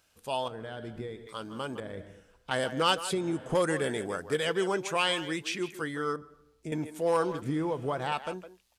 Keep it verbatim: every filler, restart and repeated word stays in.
fallen at Abbey Gate on Monday. I have not seen you quoted anywhere. Did everyone try and reach you for your informed view of what happened?